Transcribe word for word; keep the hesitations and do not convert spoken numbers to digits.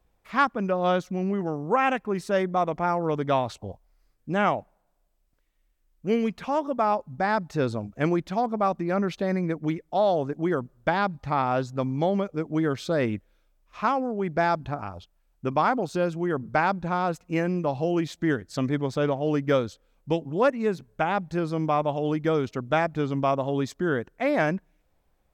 happened to us when we were radically saved by the power of the gospel. Now, when we talk about baptism and we talk about the understanding that we all, that we are baptized the moment that we are saved, how are we baptized? The Bible says we are baptized in the Holy Spirit. Some people say the Holy Ghost. But what is baptism by the Holy Ghost or baptism by the Holy Spirit? And